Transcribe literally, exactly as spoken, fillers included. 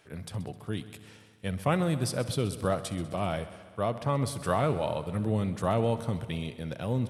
and Tumble Creek. And finally, this episode is brought to you by Rob Thomas Drywall, the number one drywall company in the Ellens